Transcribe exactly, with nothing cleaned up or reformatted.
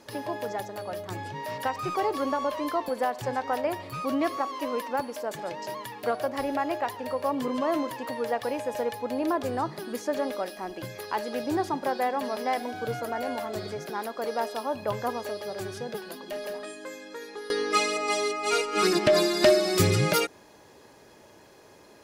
पूजा अर्चना करथांती। कार्तिक रे वृंदावती पूजा अर्चना कले पुण्य प्राप्ति होइतबा विश्वास रही। व्रतधारी माने कार्तिक मृण्मय मूर्ति को पूजा करी शेष पूर्णिमा दिन विसर्जन करथांती। आज विभिन्न संप्रदायर महिला एवं पुरुष माने महानदी स्नान करने सह डंगा भसाउथबार दृश्य देखा मिलता।